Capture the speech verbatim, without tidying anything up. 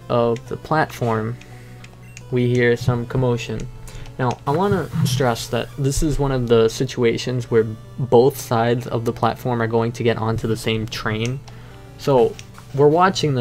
of the platform, we hear some commotion. Now, I want to stress that this is one of the situations where both sides of the platform are going to get onto the same train. So we're watching